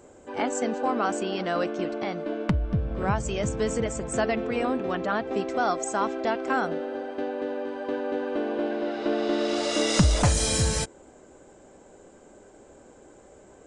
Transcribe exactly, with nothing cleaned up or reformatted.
Es información acute en. Gracias. Visit us at southern pre owned one v twelve soft dot com.